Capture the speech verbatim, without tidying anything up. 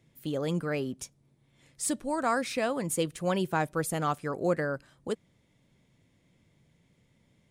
feeling great. Support our show and save twenty-five percent off your order with